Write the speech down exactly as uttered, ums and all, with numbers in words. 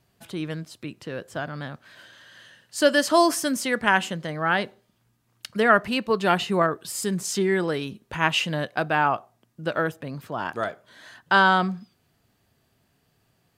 to even speak to it, so I don't know. So this whole sincere passion thing, right? There are people, Josh, who are sincerely passionate about the earth being flat. Right. Um,